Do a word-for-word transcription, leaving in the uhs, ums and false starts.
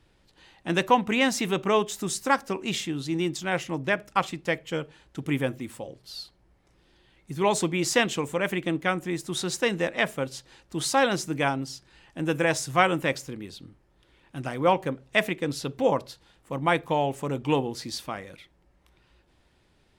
and a comprehensive approach to structural issues in the international debt architecture to prevent defaults. It will also be essential for African countries to sustain their efforts to silence the guns and address violent extremism. And I welcome African support for my call for a global ceasefire.